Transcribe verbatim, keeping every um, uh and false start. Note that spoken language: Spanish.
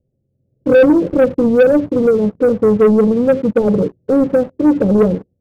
Remy recibió las primeras clases de violín de su padre, un sastre italiano.